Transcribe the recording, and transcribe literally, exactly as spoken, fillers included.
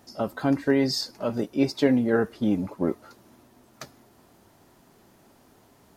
of countries of the Eastern European Group.